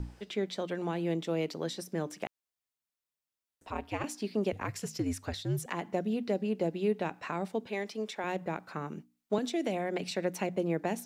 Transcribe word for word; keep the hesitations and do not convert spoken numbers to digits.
to your children while you enjoy a delicious meal together. Podcast, you can get access to these questions at w w w dot powerful parenting tribe dot com. Once you're there, make sure to type in your best